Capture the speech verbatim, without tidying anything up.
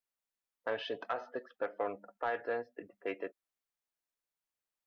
Ancient Aztecs performed fire dance dedicated